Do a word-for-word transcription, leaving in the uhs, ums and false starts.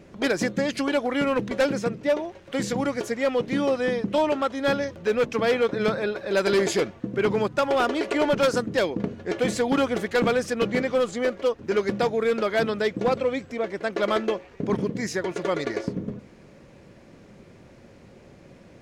Mira, si este hecho hubiera ocurrido en un hospital de Santiago, estoy seguro que sería motivo de todos los matinales de nuestro país en la, en, en la televisión. Pero como estamos a mil kilómetros de Santiago, estoy seguro que el fiscal Valencia no tiene conocimiento de lo que está ocurriendo acá, en donde hay cuatro víctimas que están clamando por justicia con sus familias.